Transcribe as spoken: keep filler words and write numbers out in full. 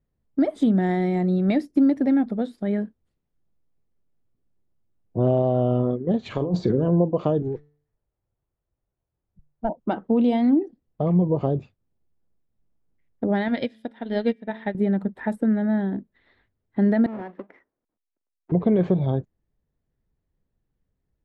ماشي، ما يعني مية وستين متر دي ما يعتبرش صغيرة. آه ماشي خلاص، يبقى نعمل مطبخ عادي. لا، مقفول يعني. اه مطبخ عادي. طب هنعمل ايه في الفتحة اللي الراجل فتحها دي؟ انا كنت حاسة ان انا هندمج مع الفكرة. ممكن نقفلها عادي.